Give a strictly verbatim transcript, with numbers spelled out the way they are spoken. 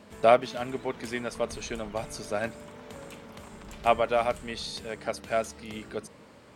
Da habe ich ein Angebot gesehen, das war zu schön, um wahr zu sein. Aber da hat mich äh, Kaspersky Gott